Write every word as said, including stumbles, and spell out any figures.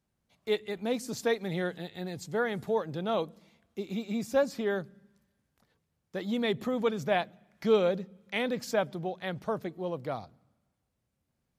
it, it makes a statement here, and it's very important to note. He, he says here that ye may prove what is that good and acceptable and perfect will of God.